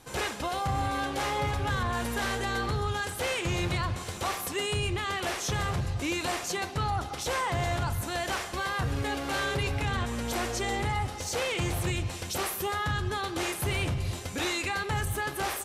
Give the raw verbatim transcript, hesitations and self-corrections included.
Preboleva sada ulazim ja, od svih najlepša i već je počela sve da hvata panika. Šta će reći svi, što sa mnom nisi, briga me sad za